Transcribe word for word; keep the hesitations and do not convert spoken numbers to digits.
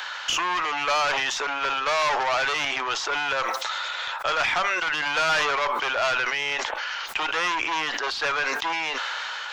رسول الله صلى الله عليه وسلم. Alhamdulillah Rabbil Alameen. Today is the seventeenth